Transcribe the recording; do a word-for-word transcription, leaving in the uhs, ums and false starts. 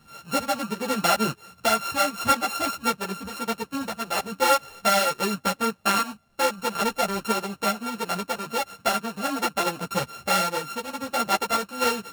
যেখানে যেখানে বাড়ি তার সেই সর্বশেষ মেপে সেটা থেকে তিন দফা দাবিতে এই পেট্রোল পাম্পের যে মালিকরা রয়েছে এবং ক্যান্টিনের যে মালিকরা রয়েছে তারা যে ধন্যবাদ পালন করছে সেখানে কিন্তু তারা গতকালকে এই